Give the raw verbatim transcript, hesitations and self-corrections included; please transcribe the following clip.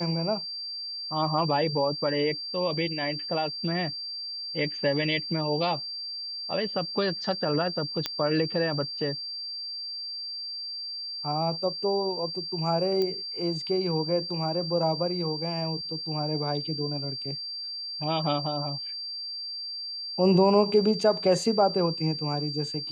होंगे ना। हाँ हाँ भाई, बहुत बड़े। एक तो अभी नाइन्थ क्लास में है, एक सेवन एट में होगा। अभी सब कुछ अच्छा चल रहा है, सब कुछ पढ़ लिख रहे हैं बच्चे। हाँ तब तो अब तो तुम्हारे एज के ही हो गए, तुम्हारे बराबर ही हो गए हैं वो तो, तुम्हारे भाई के दोनों लड़के। हाँ हाँ हाँ हाँ। उन दोनों के बीच अब कैसी बातें होती हैं तुम्हारी, जैसे कि